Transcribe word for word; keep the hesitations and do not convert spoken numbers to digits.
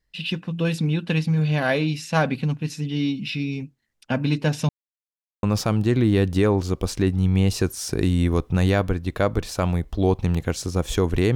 de tipo dois mil, três mil reais, sabe? Que não precisa de, de habilitação. На самом деле я делал за последний месяц, и вот ноябрь-декабрь самый плотный, мне кажется, за все время.